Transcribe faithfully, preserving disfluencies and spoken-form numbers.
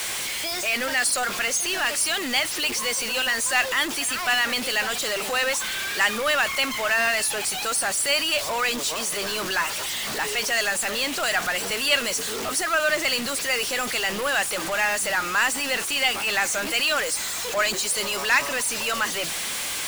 En una sorpresiva acción, Netflix decidió lanzar anticipadamente la noche del jueves la nueva temporada de su exitosa serie Orange is the New Black. La fecha de lanzamiento era para este viernes. Observadores de la industria dijeron que la nueva temporada será más divertida que las anteriores. Orange is the New Black recibió más de